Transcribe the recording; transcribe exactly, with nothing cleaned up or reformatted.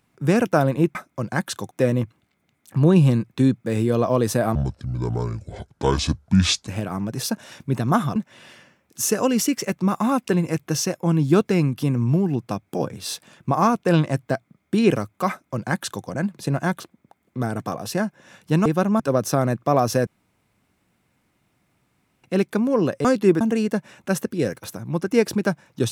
vertailin itse on X-kokteeni muihin tyyppeihin, joilla oli se ammatti, mitä mä niinku, tai se piste heidän ammatissa, mitä mä han. Se oli siksi, että mä ajattelin, että se on jotenkin multa pois. Mä ajattelin, että piirakka on X-kokoinen, siinä on X määrä palasia, ja ne varmaan ovat saaneet palaseet. Elikkä mulle ei noi tyypit riitä tästä piirakasta, mutta tiedätkö mitä, jos